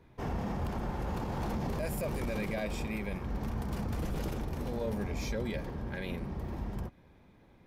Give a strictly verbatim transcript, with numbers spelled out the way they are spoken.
That's something that a guy should even pull over to show you. I mean,